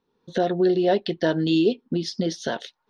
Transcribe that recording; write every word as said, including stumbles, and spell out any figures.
ar wyliau gyda ni mis nesaf.